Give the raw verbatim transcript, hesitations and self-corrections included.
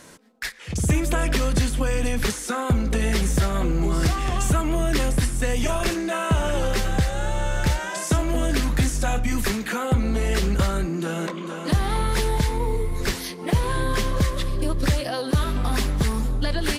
Seems like you're just waiting for something, someone Someone else to say you're enough, someone who can stop you from coming undone. No, no, you'll play along, let her leave.